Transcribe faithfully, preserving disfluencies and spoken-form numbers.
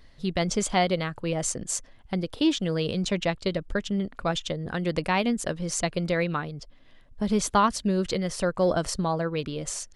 He bent his head in acquiescence, and occasionally interjected a pertinent question under the guidance of his secondary mind, but his thoughts moved in a circle of smaller radius.